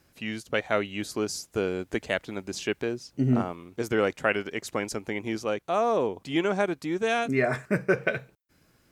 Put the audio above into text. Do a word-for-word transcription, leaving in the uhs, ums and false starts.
confused by how useless the, the captain of this ship is. Mm-hmm. Um, as they're like trying to explain something, and he's like, "Oh, do you know how to do that?" Yeah.